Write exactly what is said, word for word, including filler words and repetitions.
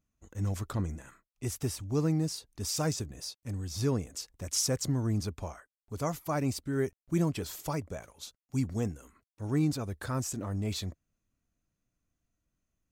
and overcoming them. It's this willingness, decisiveness, and resilience that sets Marines apart. With our fighting spirit, we don't just fight battles, we win them. Marines are the constant our nation